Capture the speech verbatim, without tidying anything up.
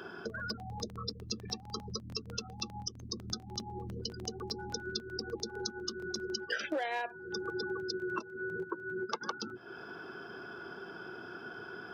Crap.